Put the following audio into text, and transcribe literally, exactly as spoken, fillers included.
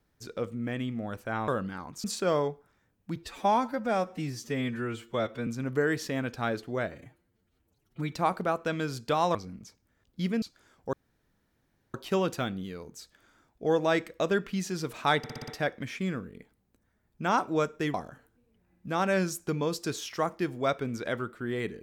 of many more thousand amounts. So we talk about these dangerous weapons in a very sanitized way. We talk about them as dollars, even or, or kiloton yields, or like other pieces of high-tech machinery. Not what they are. Not as the most destructive weapons ever created.